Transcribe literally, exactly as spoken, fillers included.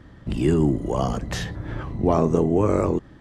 You want, while the world